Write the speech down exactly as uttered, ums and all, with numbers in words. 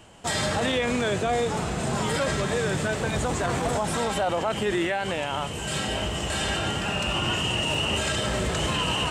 啊，你用就在娱乐国内就在等你宿舍，我宿舍就较贴伫遐尔啊。